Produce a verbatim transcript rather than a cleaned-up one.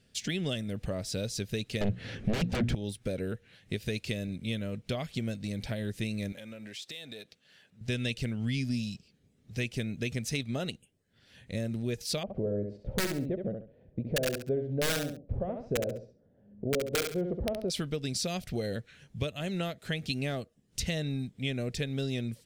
streamline their process, if they can make their tools better, if they can, you know, document the entire thing and, and understand it, then they can really, they can, they can save money. And with software, it's totally different because there's no process. Well, there, there's a process for building software, but I'm not cranking out ten, you know, ten million